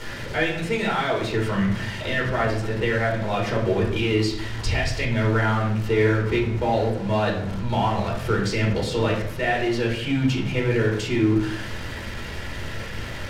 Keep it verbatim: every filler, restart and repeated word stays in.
I mean, the thing that I always hear from enterprises that they're having a lot of trouble with is testing around their big ball of mud monolith, for example. So like that is a huge inhibitor to